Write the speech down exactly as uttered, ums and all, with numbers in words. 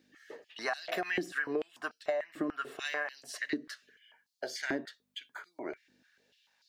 The alchemist removed the pan from the fire and set it aside to cool.